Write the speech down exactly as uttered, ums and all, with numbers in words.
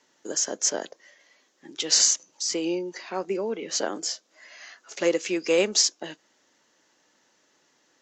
this headset and just seeing how the audio sounds. I've played a few games. Uh,